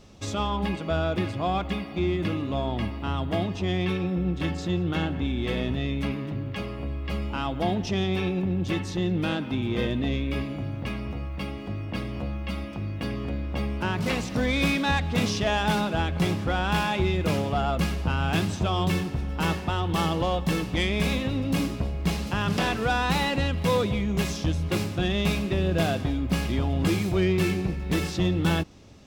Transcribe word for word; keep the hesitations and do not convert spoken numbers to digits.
Songs about it's hard to get along. I won't change, it's in my D N A. I won't change, it's in my D N A. I can scream, I can shout, I can cry it all out. I am stung, I found my love again. I'm not writing for you, it's just the thing that I do. The only way, it's in my